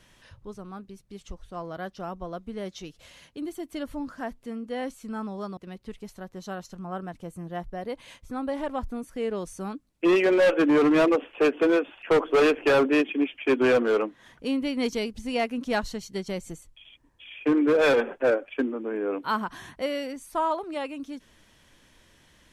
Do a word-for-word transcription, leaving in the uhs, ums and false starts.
Bu zaman biz bir çox suallara cavab ala biləcəyik. İndi isə telefon xəttində Sinan Olanov, demək Türkiyə Strateji Araşdırmalar Mərkəzinin rəhbəri. Sinan bəy, hər vaxtınız xeyir olsun. İyi günler diliyorum. Yalnız sesiniz çok zayıf geldiği için hiçbir şey duyamıyorum. İndi necək? Bizi yəqin ki yaxşı eşidəcəksiniz. Şimdi evet, evet, şimdi duyuyorum. Aha. Ee, sualım yəqin ki